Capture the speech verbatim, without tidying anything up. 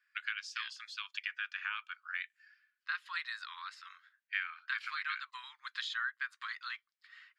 who kind of sells himself to get that to happen, right? That fight is awesome. Yeah. That fight on the boat with the shark that's bite, like,